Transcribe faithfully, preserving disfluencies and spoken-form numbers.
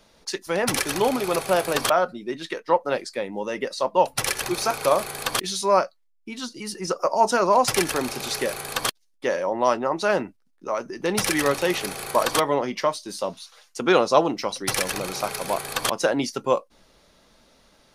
for him, because normally when a player plays badly, they just get dropped the next game or they get subbed off. With Saka, it's just like he just he's, he's Arteta's asking for him to just get get it online. You know what I'm saying? Like, there needs to be rotation, but it's whether or not he trusts his subs. To be honest, I wouldn't trust Reece Nelson over Saka, but Arteta needs to put